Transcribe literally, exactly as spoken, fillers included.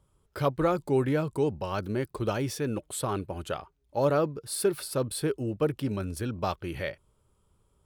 کھپرا کوڈیا کو بعد میں کھدائی سے نقصان پہنچا اور اب صرف سب سے اوپر کی منزل باقی ہے۔